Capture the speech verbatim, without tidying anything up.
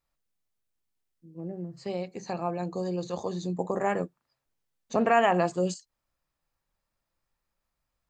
Bueno, no sé, que salga blanco de los ojos es un poco raro. Son raras las dos.